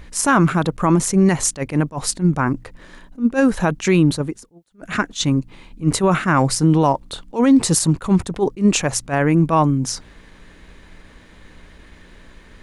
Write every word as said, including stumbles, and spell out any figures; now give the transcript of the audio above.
Sam had a promising nest egg in a Boston bank, and both had dreams of its ultimate hatching into a house and lot, or into some comfortable interest-bearing bonds.